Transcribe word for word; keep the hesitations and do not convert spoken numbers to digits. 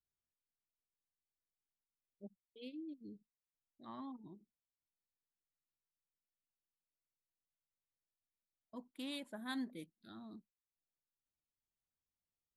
اوكي. اه. اوكي فهمتك اه.